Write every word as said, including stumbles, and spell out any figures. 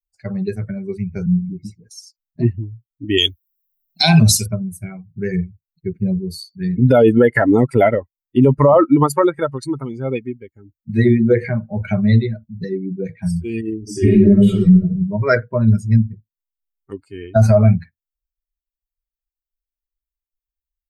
Camellias apenas doscientas mil visitas. Uh-huh. Bien. Ah, no, esto también está breve. ¿Qué opinas vos? De... David Beckham, no, claro. Y lo probable, lo más probable es que la próxima también sea David Beckham. David Beckham o Camelia David Beckham. Sí, sí. sí. Vamos a ver qué ponen la siguiente. Ok. Casablanca.